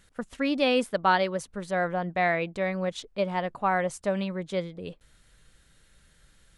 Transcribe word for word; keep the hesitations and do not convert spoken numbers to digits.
For three days the body was preserved unburied, during which it had acquired a stony rigidity.